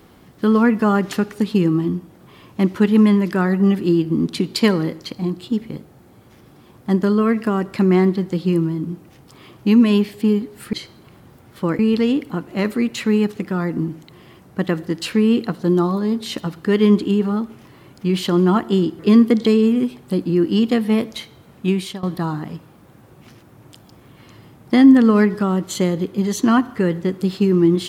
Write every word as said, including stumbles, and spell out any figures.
The Lord God took the human and put him in the Garden of Eden to till it and keep it. And the Lord God commanded the human, "You may feed freely of every tree of the garden, but of the tree of the knowledge of good and evil you shall not eat. In the day that you eat of it, you shall die." Then the Lord God said, "It is not good that the human